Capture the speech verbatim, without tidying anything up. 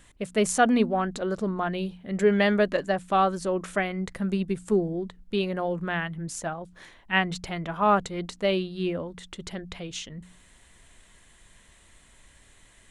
If they suddenly want a little money and remember that their father's old friend can be befooled, being an old man himself, and tender-hearted, they yield to temptation.